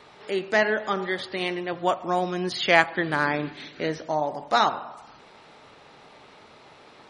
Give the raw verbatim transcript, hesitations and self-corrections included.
a better understanding of what Romans chapter nine is all about.